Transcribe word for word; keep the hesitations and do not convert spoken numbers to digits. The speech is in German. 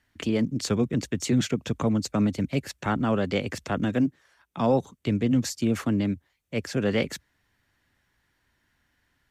Klienten zurück ins Beziehungsstück zu kommen, und zwar mit dem Ex-Partner oder der Ex-Partnerin, auch den Bindungsstil von dem Ex oder der Ex